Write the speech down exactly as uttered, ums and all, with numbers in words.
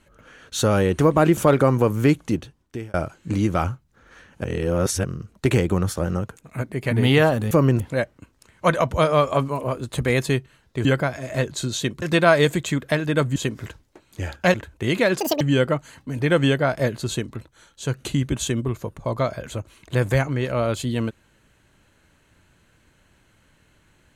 Så øh, det var bare lige folk om, hvor vigtigt det her lige var. Øh, også, um, det kan jeg ikke understrege nok. Det kan det mere ikke. Af det. For min... ja. og, og, og, og, og, og tilbage til, det virker altid simpelt. Alt det, der er effektivt, alt det, der er simpelt. Ja. Alt. Det er ikke altid, det virker, men det, der virker, er altid simpelt. Så keep it simple for pokker, altså. Lad være med at sige, jamen,